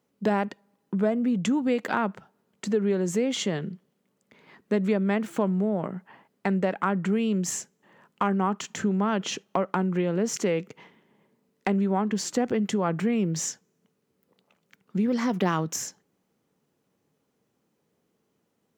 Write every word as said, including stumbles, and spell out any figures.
that when we do wake up to the realization that we are meant for more and that our dreams are not too much or unrealistic, and we want to step into our dreams, we will have doubts.